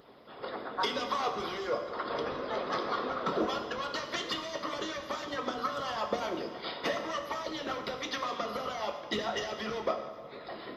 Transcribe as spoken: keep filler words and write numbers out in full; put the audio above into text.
inafaa kuzuiwa. Watafiti wetu waliofanya madhara ya bangi, hebu wafanye na utafiti wa madhara ya, ya, ya viroba.